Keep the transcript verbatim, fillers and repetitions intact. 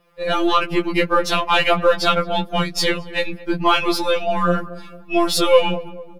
A lot of people get burnt out. I got burnt out at one point too, and mine was a little more, more so